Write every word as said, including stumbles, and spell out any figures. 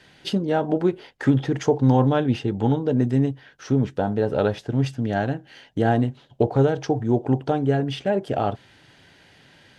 için ya bu bir kültür, çok normal bir şey. Bunun da nedeni şuymuş. Ben biraz araştırmıştım yani. Yani o kadar çok yokluktan gelmişler ki artık